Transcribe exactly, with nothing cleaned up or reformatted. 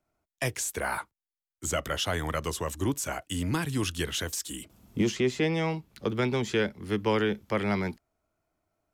Ekstra. Zapraszają Radosław Gruca i Mariusz Gierszewski. Już jesienią odbędą się wybory parlamentarne.